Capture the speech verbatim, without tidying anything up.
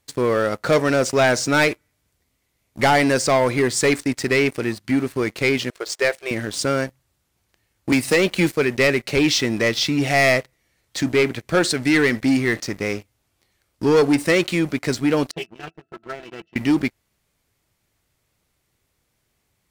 for uh, covering us last night, guiding us all here safely today for this beautiful occasion for Stephanie and her son. We thank you for the dedication that she had to be able to persevere and be here today. Lord, we thank you because we don't take nothing for granted that you do.